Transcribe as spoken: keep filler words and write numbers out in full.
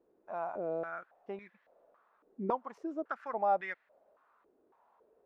uh, uh, quem não precisa estar formado em